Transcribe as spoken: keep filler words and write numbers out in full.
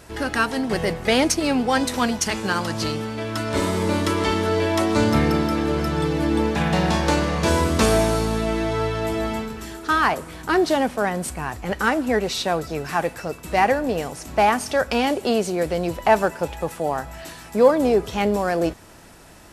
Cook oven with Advantium one twenty technology. Hi, I'm Jennifer Enscott, and I'm here to show you how to cook better meals faster and easier than you've ever cooked before. Your new Kenmore Elite